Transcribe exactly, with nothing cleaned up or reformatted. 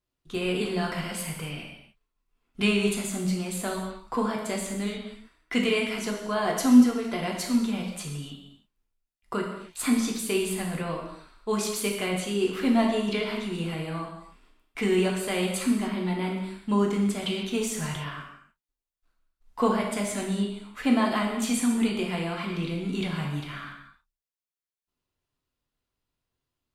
이게 일러 가라사대 레위 자손 중에서 고핫 자손을 그들의 가족과 종족을 따라 총계할지니 곧 삼십 세 이상으로 오십 세까지 회막의 일을 하기 위하여 그 역사에 참가할 만한 모든 자를 계수하라. 고핫 자손이 회막 안 지성물에 대하여 할 일은 이러하니라.